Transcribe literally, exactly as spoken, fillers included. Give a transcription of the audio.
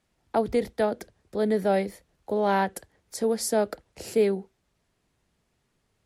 awdurdod, blynyddoedd, gwlad, tywysog, lliw.